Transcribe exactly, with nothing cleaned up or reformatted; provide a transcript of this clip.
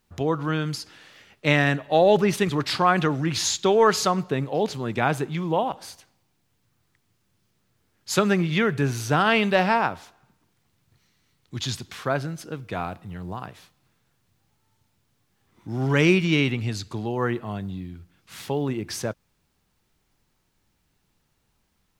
boardrooms, and all these things. We're trying to restore something, ultimately, guys, that you lost. Something you're designed to have, which is the presence of God in your life, radiating his glory on you, fully accepted.